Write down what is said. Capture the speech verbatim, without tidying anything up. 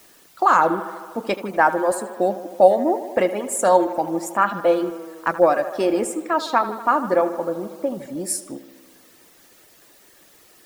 Claro, porque cuidar do nosso corpo como prevenção, como estar bem. Agora, querer se encaixar num padrão, como a gente tem visto,